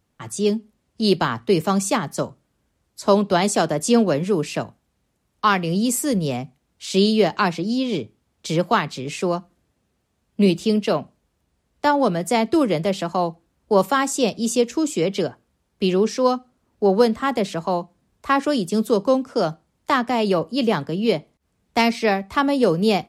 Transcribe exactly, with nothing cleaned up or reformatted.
大经亦把对方吓走，从短小的经文入手。二零一四年十一月二十一日，直话直说。女听众，当我们在渡人的时候，我发现一些初学者，比如说我问他的时候，他说已经做功课，大概有一两个月，但是他们有念